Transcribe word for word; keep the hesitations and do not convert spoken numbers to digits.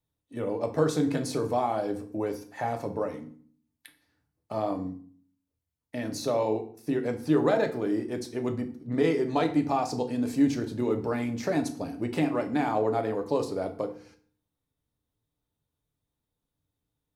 You know, a person can survive with half a brain. Um, and so, the, and theoretically, it's, it would be, may, it might be possible in the future to do a brain transplant. We can't right now, we're not anywhere close to that, but